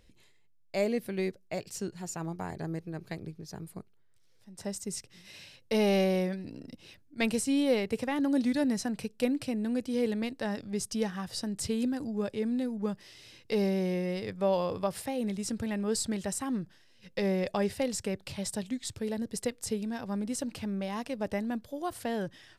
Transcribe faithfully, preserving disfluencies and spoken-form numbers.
alle forløb altid har samarbejder med den omkringliggende samfund. Fantastisk. Øh, man kan sige, det kan være, at nogle af lytterne sådan kan genkende nogle af de her elementer, hvis de har haft sådan temauger, emneuger, øh, hvor, hvor fagene ligesom på en eller anden måde smelter sammen, øh, og i fællesskab kaster lys på et eller andet bestemt tema, og hvor man ligesom kan mærke, hvordan man bruger faget